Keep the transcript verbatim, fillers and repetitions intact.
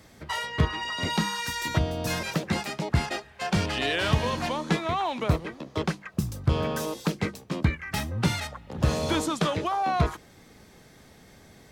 Yeah, we're fucking on, baby. This is the world.